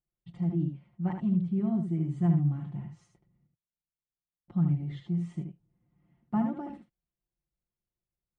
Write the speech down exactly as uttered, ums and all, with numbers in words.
برتری و امتیاز زن و مرد است. پانوشت سه. بنابر